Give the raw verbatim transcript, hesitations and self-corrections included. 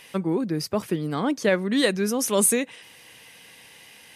Go de sport féminin qui a voulu il y a deux ans se lancer